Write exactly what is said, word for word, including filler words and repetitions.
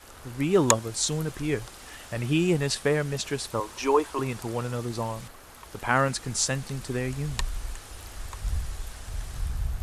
The real lover soon appeared, and he and his fair mistress fell joyfully into one another's arms, the parents consenting to their union.